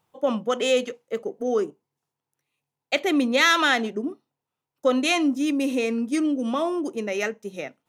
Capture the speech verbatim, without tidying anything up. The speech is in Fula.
pom boɗejo e ko ɓooyi. Ete mi nyamani ɗum ko nden jimi hen ngirngu mawngu ina yalti hen.